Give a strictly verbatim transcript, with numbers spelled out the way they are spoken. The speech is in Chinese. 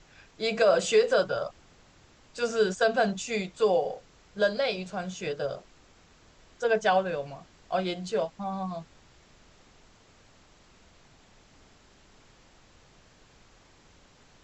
一个学者的，就是身份去做人类遗传学的这个交流吗？哦，研究，嗯嗯嗯，